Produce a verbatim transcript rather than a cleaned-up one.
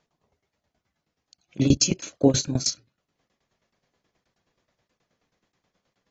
Летит в космос.